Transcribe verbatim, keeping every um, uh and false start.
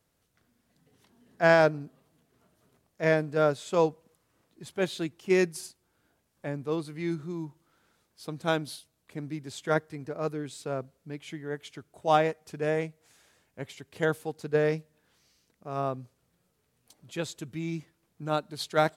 And, and uh, so, especially kids and those of you who sometimes can be distracting to others, uh, make sure you're extra quiet today, extra careful today, um, just to be not distracted.